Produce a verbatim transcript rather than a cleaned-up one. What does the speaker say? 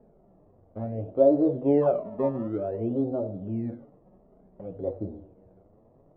When the prices go up, then we are really not due an blessing.